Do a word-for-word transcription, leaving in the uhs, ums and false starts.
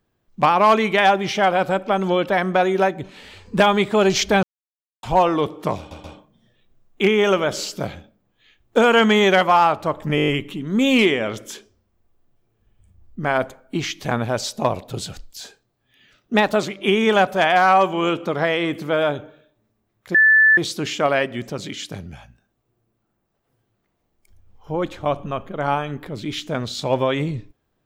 Bár alig elviselhetetlen volt emberileg, de amikor Isten hallotta, élvezte, örömére váltak néki. Miért? Mert Istenhez tartozott. Mert az élete el volt rejtve Krisztussal együtt az Istenben. Hogy hatnak ránk az Isten szavai?